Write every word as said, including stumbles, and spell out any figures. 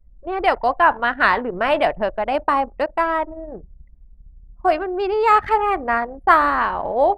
เนี่ยเดี๋ยวก็กลับมาหาหรือไม่เดี๋ยวเธอก็ได้ไปด้วยกันเฮ้ยมันไม่ได้ยากขนาดนั้นสาว